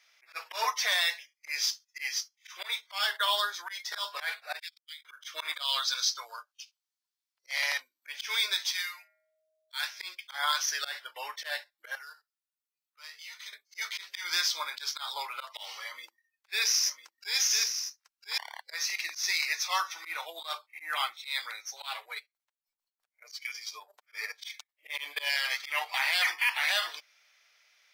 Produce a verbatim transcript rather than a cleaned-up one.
The Bowtag is is twenty-five dollars retail, but I, I got it for twenty dollars in a store. And between the two, I think I honestly like the Bowtag better. But you could you could do this one and just not load it up all the way. I mean, this I mean this this, this as you can see, it's hard for me to hold up here on camera. It's a lot of weight. That's because he's a little bitch. And uh, you know, I haven't I haven't